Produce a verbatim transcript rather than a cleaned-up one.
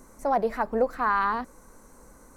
สวัสดีค่ะคุณลูกค้า